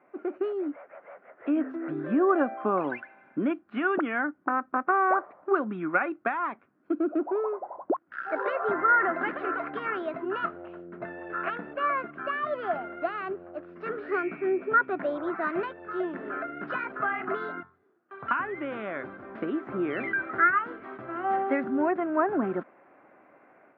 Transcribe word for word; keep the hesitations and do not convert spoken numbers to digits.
It's beautiful. Nick Junior will be right back. The busy world of Richard Scarry is next. I'm so excited. Then it's Tim Henson's Muppet Babies on Nick Junior Just for me. Hi there. Faith here. Hi, Faith. There's more than one way to...